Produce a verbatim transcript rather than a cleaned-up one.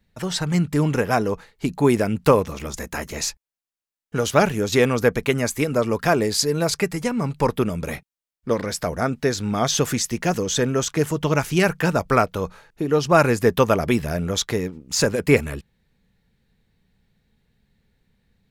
cuidadosamente un regalo y cuidan todos los detalles. Los barrios llenos de pequeñas tiendas locales en las que te llaman por tu nombre. Los restaurantes más sofisticados en los que fotografiar cada plato y los bares de toda la vida en los que se detiene el